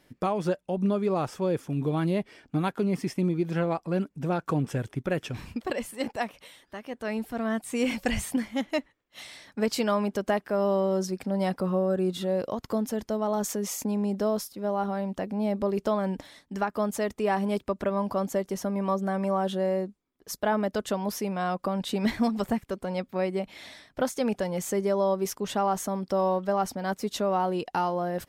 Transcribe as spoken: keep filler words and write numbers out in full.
pauze obnovila svoje fungovanie, no nakoniec si s nimi vydržala len dva koncerty. Prečo? Presne tak. Takéto informácie, presne. Väčšinou mi to tak o, zvyknú nejako hovoriť, že odkoncertovala sa s nimi dosť veľa, hovorím, tak nie, boli to len dva koncerty a hneď po prvom koncerte som im oznámila, že správame to, čo musíme a končíme, lebo takto to nepôjde. Proste mi to nesedelo, vyskúšala som to, veľa sme nacvičovali, ale